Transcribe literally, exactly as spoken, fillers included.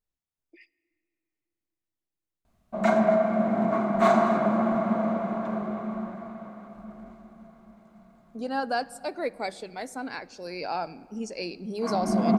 You know, that's a great question. My son actually, um, he's eight, and he was also into